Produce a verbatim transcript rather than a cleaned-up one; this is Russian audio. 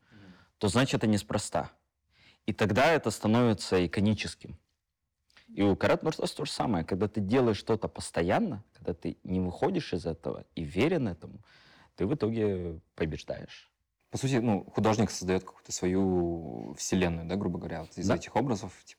mm. то значит это неспроста. И тогда это становится иконическим. И у Кайрат Нуртас то же самое. Когда ты делаешь что-то постоянно, когда ты не выходишь из этого и верен этому, ты в итоге побеждаешь. По сути, ну, художник создает какую-то свою вселенную, да, грубо говоря, вот из да. этих образов. Типа,